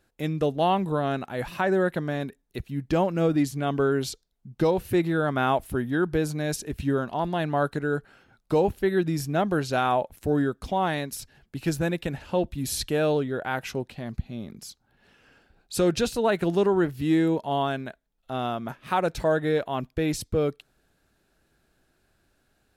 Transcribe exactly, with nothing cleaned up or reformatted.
in the long run, I highly recommend, if you don't know these numbers, go figure them out for your business. If you're an online marketer, go figure these numbers out for your clients, because then it can help you scale your actual campaigns. So just to like a little review on um, how to target on Facebook.